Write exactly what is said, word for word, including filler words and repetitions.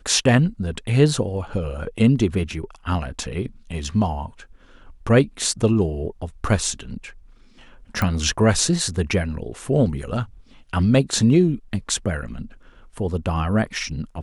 extent that his or her individuality is marked, breaks the law of precedent, transgresses the general formula, and makes a new experiment for the direction of